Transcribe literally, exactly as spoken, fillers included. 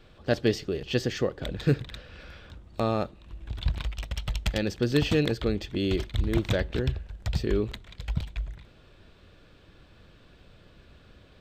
That's basically it. It's just a shortcut. uh, and its position is going to be new vector two